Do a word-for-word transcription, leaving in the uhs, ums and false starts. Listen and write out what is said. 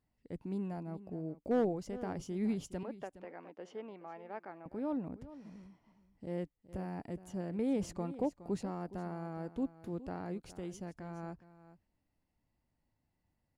et minna nagu koos edasi ühiste mõtetega, mida senimaani väga nagu ei olnud. Et, et see meeskond kokku saada, tutvuda üksteisega,